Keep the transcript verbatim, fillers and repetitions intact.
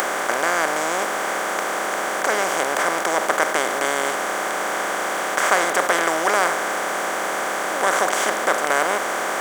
มันหน้านี้ก็ยังเห็นทำตัวปกติดีใครจะไปรู้ล่ะว่าเขาคิดแบบนั้น